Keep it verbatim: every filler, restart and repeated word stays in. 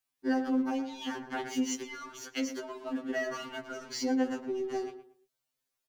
La compañía Praxis Films estuvo involucrada en la producción del documental.